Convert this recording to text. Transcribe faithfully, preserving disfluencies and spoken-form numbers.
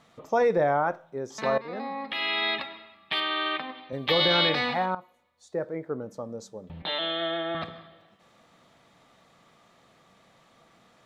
To play that is slide in and go down in half step increments on this one.